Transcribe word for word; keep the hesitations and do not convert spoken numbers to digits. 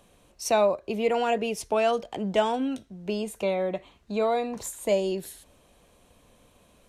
So if you don't want to be spoiled, don't be scared. You're safe.